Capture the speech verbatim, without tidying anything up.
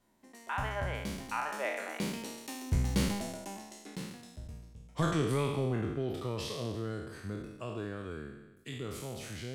Adrenaline aan het werk. Hartelijk welkom in de podcast Aan het werk met A D H D. Ik ben Frans Fusé.